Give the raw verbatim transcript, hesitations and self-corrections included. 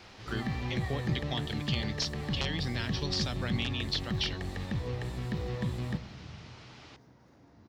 group, important to quantum mechanics, carries a natural sub-Riemannian structure.